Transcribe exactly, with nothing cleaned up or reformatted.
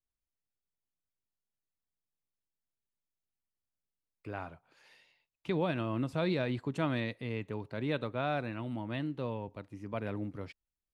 Claro. Qué bueno, no sabía. Y escúchame, eh, ¿te gustaría tocar en algún momento, participar de algún proyecto?